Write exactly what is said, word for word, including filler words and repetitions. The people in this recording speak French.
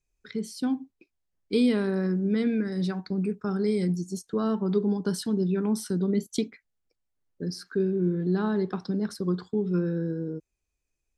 pression. Et euh, même, euh, j'ai entendu parler euh, des histoires d'augmentation des violences domestiques, parce que euh, là, les partenaires se retrouvent euh,